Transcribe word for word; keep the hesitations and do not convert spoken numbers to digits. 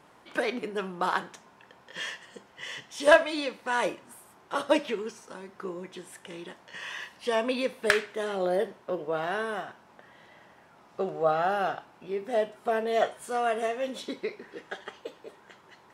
been in the mud. Show me your face. Oh, you're so gorgeous, Keita. Show me your feet, darling. Oh, wow. Oh, wow. You've had fun outside, haven't you?